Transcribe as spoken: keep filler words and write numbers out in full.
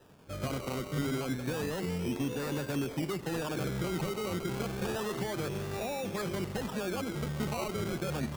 Conoco Community One stereo includes A M F M receiver, fully automatic turntable, and successful recorder, all for from station one sixty-five to seven.